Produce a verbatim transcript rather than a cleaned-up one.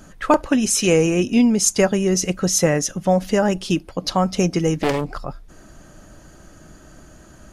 Trois policiers et une mystérieuse Écossaise vont faire équipe pour tenter de les vaincre.